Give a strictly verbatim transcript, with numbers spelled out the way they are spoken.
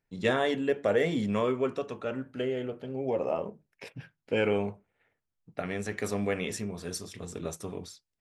Y ya ahí le paré y no he vuelto a tocar el Play, ahí lo tengo guardado. Pero también sé que son buenísimos esos, los de Last of Us.